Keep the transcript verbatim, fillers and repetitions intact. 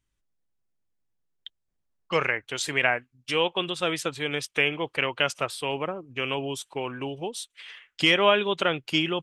Correcto, sí, mira, yo con dos habitaciones tengo, creo que hasta sobra, yo no busco lujos, quiero algo tranquilo,